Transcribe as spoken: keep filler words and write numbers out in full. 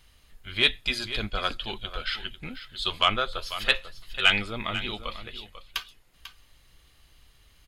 Wird diese Temperatur überschritten, so wandert das Fett langsam an die Oberfläche.